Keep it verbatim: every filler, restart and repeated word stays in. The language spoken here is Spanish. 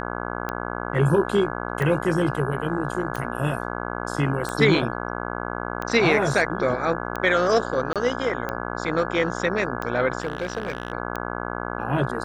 El hockey creo que es el que juegan mucho en Canadá, si no estoy sí. mal. Sí, ah, exacto. Sí. Pero ojo, no de hielo, sino que en cemento, la versión de cemento. Ah, yo